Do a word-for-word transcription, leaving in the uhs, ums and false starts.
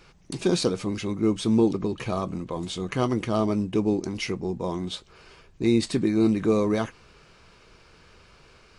The first set of functional groups are multiple carbon bonds, so carbon-carbon, double and triple bonds. These typically undergo react